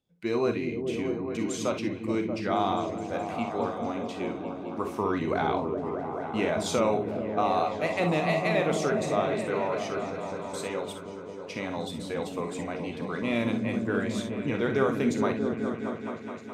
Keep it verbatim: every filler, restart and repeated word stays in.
ability to do such a good job that people are going to refer you out. Yeah, so uh, and then and at a certain size, there are certain sales channels and sales folks you might need to bring in, and, and various, you know, there there are things you might